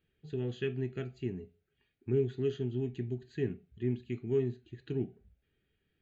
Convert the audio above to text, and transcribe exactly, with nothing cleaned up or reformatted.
волшебной картины. Мы услышим звуки букцин, римских воинских труб.